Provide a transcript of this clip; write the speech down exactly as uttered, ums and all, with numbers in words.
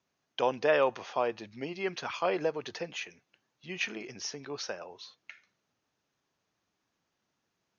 Don Dale provided medium to high level detention, usually in single cells.